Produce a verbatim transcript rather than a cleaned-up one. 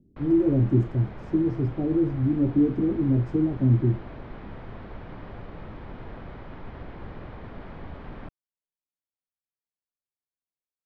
Emilia Battista, siendo sus padres Gino Pietro y Marcella Cantù.